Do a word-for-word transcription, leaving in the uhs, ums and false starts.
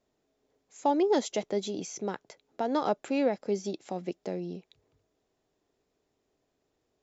forming a strategy is smart but not a prerequisite for victory